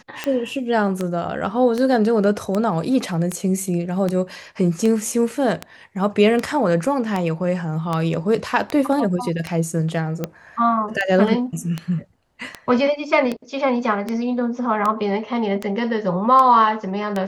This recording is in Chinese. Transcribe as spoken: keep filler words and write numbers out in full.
是是这样子的，然后我就感觉我的头脑异常的清晰，然后我就很兴兴奋，然后别人看我的状态也会很好，也会他对方也会觉得开心，这样子，哦，大家都可能很开心。我觉得就像你就像你讲的，就是运动之后，然后别人看你的整个的容貌啊，怎么样的，